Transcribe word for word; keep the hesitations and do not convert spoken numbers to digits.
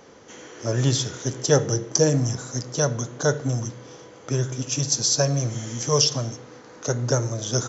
алиса хотя бы дай мне хотя бы как нибудь переключиться самими веслами когда мы захотим